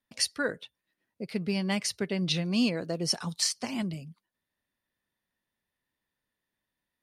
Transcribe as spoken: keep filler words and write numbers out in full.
expert. It could be an expert engineer that is outstanding.